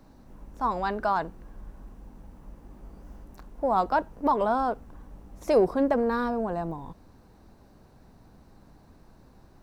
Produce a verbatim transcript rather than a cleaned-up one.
สองวันก่อนผัวก็บอกเลิกสิวขึ้นเต็มหน้าไปหมดเลยหมอ